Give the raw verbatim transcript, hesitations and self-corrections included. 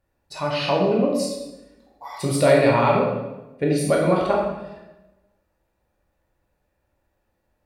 Haarschaum benutzt, zum Stylen der Haare, wenn ich es mal gemacht habe.